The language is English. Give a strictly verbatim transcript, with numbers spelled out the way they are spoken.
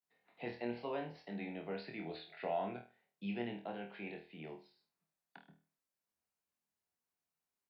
His influence in the university was strong, even in other creative fields.